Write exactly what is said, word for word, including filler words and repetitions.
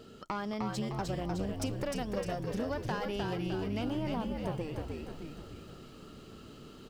Anand G ಅವರನ್ನು ಚಿತ್ರರಂಗದ ಧ್ರುವ ತಾರೆ ಎಂದು ನೆನೆಯಲಾಗುತ್ತದೆ.